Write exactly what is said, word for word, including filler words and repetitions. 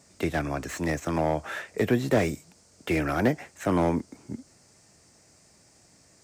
ていたのはですね、その江戸時代っていうのはね、その